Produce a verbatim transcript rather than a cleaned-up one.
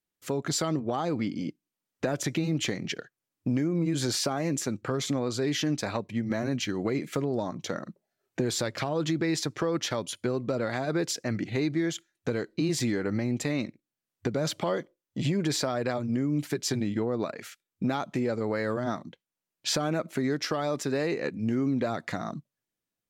Focus on why we eat. That's a game changer. Noom uses science and personalization to help you manage your weight for the long term. Their psychology-based approach helps build better habits and behaviors that are easier to maintain. The best part? You decide how Noom fits into your life, not the other way around. Sign up for your trial today at Noom dot com.